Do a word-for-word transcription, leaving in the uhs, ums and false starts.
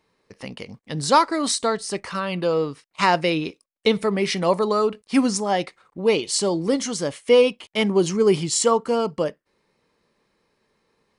thinking. And Zakro starts to kind of have a information overload. He was like, wait, so Lynch was a fake and was really Hisoka, but